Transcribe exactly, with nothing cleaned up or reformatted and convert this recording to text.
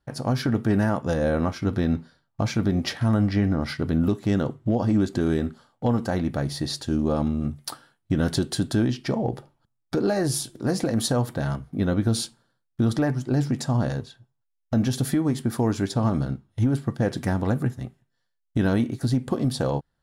So I should have been out there, and I should have been, I should have been challenging, and I should have been looking at what he was doing on a daily basis to, um, you know, to, to do his job. But Les, Les let himself down, you know, because because Les, Les retired, and just a few weeks before his retirement, he was prepared to gamble everything, you know, because he, he put himself